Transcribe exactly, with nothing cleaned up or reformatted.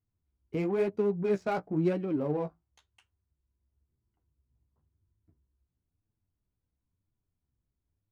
ewé tó gbé sáàkù yẹ́lò lọ́wọ́.